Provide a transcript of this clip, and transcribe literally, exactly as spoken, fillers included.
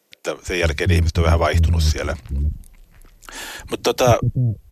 että sen jälkeen ihmiset on vähän vaihtunut siellä. Mutta tota,